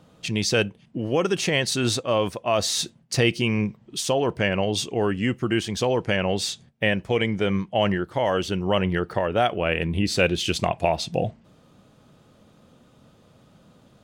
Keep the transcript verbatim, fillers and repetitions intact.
And he said, what are the chances of us taking solar panels or you producing solar panels and putting them on your cars and running your car that way? And he said it's just not possible.